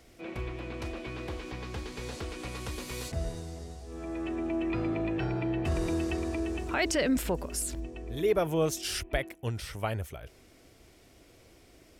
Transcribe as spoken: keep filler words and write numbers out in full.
Heute im Fokus: Leberwurst, Speck und Schweinefleisch.